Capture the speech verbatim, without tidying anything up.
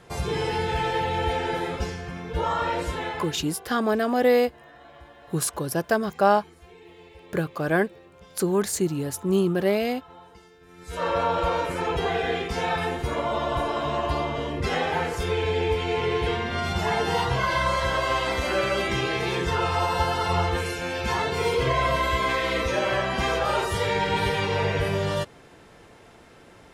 कशींच थांबना मरे, हुस्को जाता म्हाका. प्रकरण चड सिरियस न्ही मरे?